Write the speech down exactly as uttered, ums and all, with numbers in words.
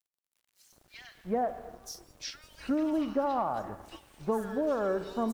yet truly God, the Word from